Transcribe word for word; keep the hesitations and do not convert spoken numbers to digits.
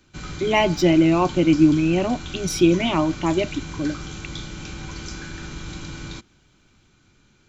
Legge le opere di Omero insieme a Ottavia Piccolo.